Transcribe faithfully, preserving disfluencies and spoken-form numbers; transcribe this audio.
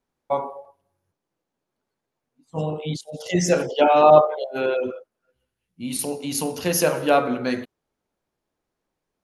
Ils sont, ils sont très serviables. euh, ils sont, ils sont très serviables, mec.